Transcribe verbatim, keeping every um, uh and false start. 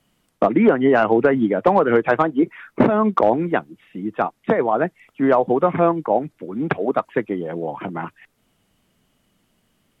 嗱，呢樣嘢又係好得意嘅。當我哋去睇翻，咦，香港人市集，即係話咧要有好多香港本土特色嘅嘢，係咪啊？